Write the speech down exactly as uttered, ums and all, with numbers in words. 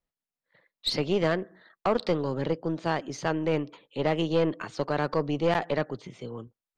Segidan, aurtengo berrikuntza izan den eragileen azokarako bidea erakutsi zigun.